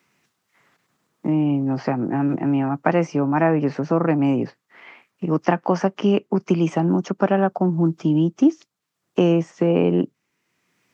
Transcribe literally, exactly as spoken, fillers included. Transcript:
Eh, no sé, a, a- a mí me pareció maravilloso esos remedios. Y otra cosa que utilizan mucho para la conjuntivitis es el